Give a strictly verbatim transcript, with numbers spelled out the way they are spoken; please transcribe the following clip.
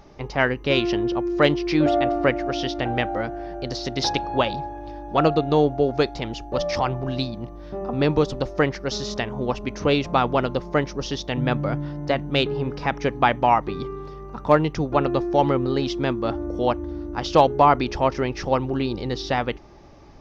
interrogations of French Jews and French resistance members in a sadistic way. One of the notable victims was Jean Moulin, a member of the French resistance who was betrayed by one of the French resistance members that made him captured by Barbie. According to one of the former militia members, quote, "I saw Barbie torturing Jean Moulin in a savage